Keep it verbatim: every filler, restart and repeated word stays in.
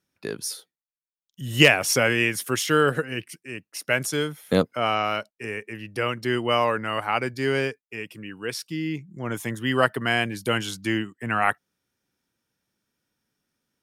divs. Yes, I mean, it's for sure ex- expensive. Yep. Uh, if you don't do it well or know how to do it, it can be risky. One of the things we recommend is don't just do interact